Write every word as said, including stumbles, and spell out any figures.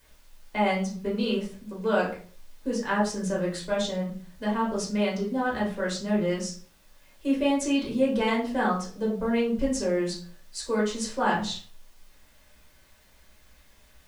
And beneath the look, whose absence of expression the hapless man did not at first notice, he fancied he again felt the burning pincers scorch his flesh.